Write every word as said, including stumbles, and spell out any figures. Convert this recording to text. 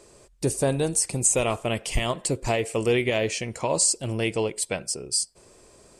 Defendants can set up an account to pay for litigation costs and legal expenses.